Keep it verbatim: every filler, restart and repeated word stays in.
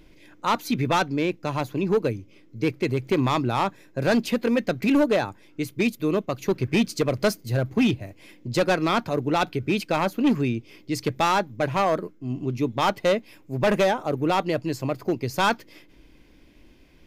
आपसी विवाद में कहासुनी हो गई। देखते देखते मामला रण क्षेत्र में तब्दील हो गया। इस बीच दोनों पक्षों के बीच जबरदस्त झड़प हुई है। जगन्नाथ और गुलाब के बीच कहासुनी हुई, जिसके बाद बढ़ा और जो बात है वो बढ़ गया और गुलाब ने अपने समर्थकों के साथ